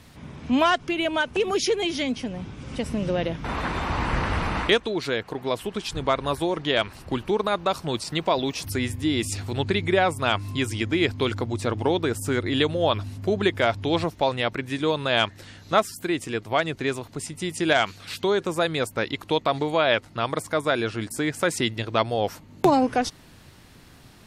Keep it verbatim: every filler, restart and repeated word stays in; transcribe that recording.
Мат-перемат. И мужчины, и женщины, честно говоря. Это уже круглосуточный бар на Зорге. Культурно отдохнуть не получится и здесь. Внутри грязно. Из еды только бутерброды, сыр и лимон. Публика тоже вполне определенная. Нас встретили два нетрезвых посетителя. Что это за место и кто там бывает, нам рассказали жильцы соседних домов. Алкаш.